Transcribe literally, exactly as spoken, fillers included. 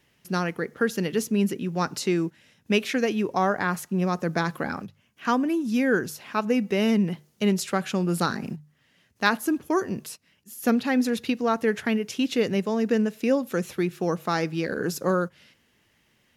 not a great person. It just means that you want to make sure that you are asking about their background. How many years have they been in instructional design? That's important. Sometimes there's people out there trying to teach it and they've only been in the field for three, four, five years, or